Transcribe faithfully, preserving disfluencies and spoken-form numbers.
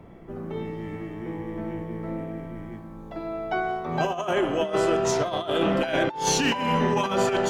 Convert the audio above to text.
I was a child and she was a